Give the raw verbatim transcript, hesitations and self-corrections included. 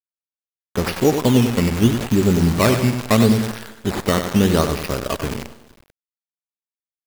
Das Vorkommen von Wildtieren in Weiden, Tannen ist stark von der Jahreszeit abhängig.